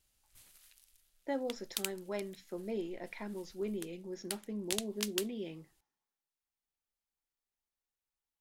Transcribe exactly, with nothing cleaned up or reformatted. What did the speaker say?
There was a time when, for me, a camel's whinnying was nothing more than whinnying.